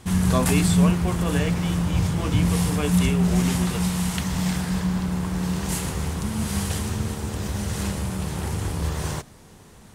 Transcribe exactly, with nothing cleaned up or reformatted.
Talvez só em Porto Alegre e Floripa tu vai ter o ônibus assim.